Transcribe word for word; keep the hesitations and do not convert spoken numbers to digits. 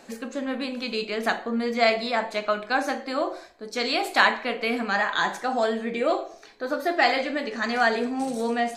Description में भी इनकी डिटेल्स आपको मिल जाएगी, आप चेकआउट कर सकते हो। तो चलिए स्टार्ट करते हैं हमारा आज का हॉल वीडियो। तो सबसे पहले जो मैं दिखाने वाली हूँ वो मैं